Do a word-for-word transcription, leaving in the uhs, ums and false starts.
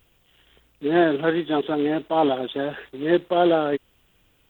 네, 허리 장사 내 빨아서 내 빨아